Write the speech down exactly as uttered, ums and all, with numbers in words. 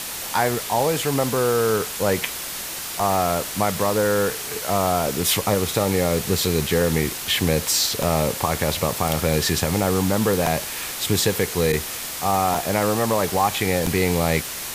I always remember, like, uh, my brother, uh, this, I was telling you, I listened to Jeremy Schmidt's uh, podcast about Final Fantasy seven. I remember that specifically. Uh, and I remember, like, watching it and being like,